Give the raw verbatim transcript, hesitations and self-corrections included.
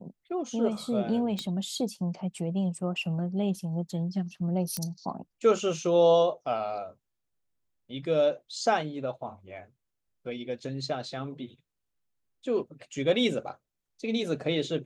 就是因为是因为很什么事情才决定说什么类型的真相，什么类型的谎言？就是说，呃，一个善意的谎言和一个真相相比，就举个例子吧，这个例子可以是，比